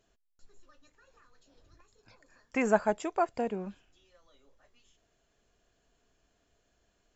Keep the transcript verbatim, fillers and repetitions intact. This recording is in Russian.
ты захочу повторю